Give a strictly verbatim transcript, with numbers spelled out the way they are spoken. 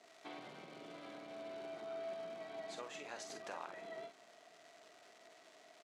So she has to die.